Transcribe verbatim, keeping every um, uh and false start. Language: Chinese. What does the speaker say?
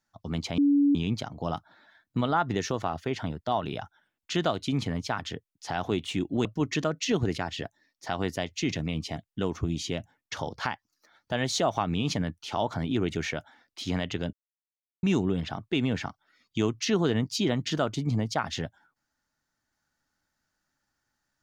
我们前已经讲过了。那么拉比的说法非常有道理啊，知道金钱的价值才会去为不知道智慧的价值，才会在智者面前露出一些丑态。但是笑话明显的调侃的意味就是体现在这个谬论上、悖谬上。有智慧的人既然知道金钱的价值，